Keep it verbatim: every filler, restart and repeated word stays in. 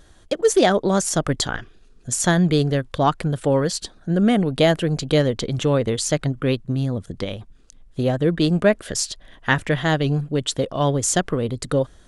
It was the outlaws' supper time, the sun being their clock in the forest, and the men were gathering together to enjoy their second great meal of the day, the other being breakfast, after having which they always separated to go